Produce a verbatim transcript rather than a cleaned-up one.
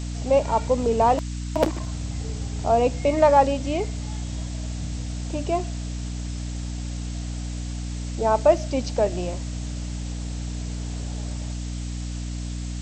में आपको मिला लें और एक पिन लगा लीजिए। ठीक है, यहाँ पर स्टिच कर लिया।